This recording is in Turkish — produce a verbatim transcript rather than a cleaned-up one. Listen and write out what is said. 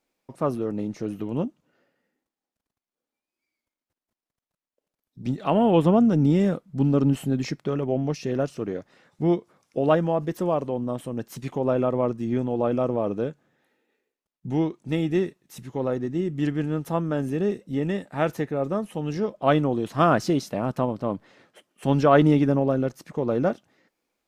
Çok fazla örneğin çözdü bunun. Bi- Ama o zaman da niye bunların üstüne düşüp de öyle bomboş şeyler soruyor? Bu olay muhabbeti vardı ondan sonra. Tipik olaylar vardı, yığın olaylar vardı. Bu neydi? Tipik olay dediği birbirinin tam benzeri yeni her tekrardan sonucu aynı oluyor. Ha şey işte ha tamam tamam. Sonucu aynıya giden olaylar tipik olaylar.